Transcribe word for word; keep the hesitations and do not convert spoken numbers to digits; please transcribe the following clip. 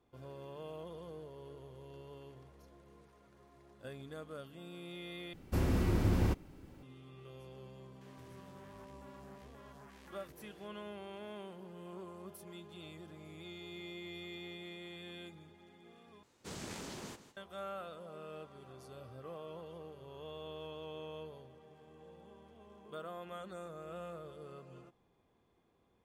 أين بغي وقتی قنوت میگیری قبر زهرا برا منم